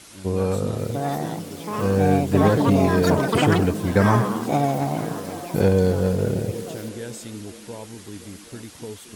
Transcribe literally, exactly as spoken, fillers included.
ودلوقتي في شغل في الجامعة.